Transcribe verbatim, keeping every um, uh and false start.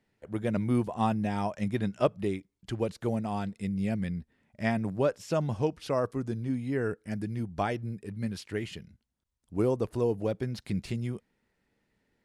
We're going to move on now and get an update to what's going on in Yemen and what some hopes are for the new year and the new Biden administration. Will the flow of weapons continue?